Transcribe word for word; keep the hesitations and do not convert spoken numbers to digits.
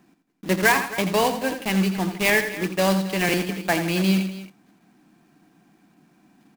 The graphs above can be compared with those generated by many